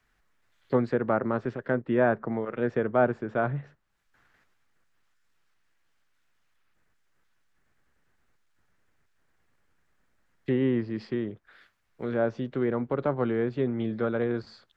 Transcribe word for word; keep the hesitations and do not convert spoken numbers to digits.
conservar más esa cantidad, como reservarse, ¿sabes? Sí, sí, sí. O sea, si tuviera un portafolio de cien mil dólares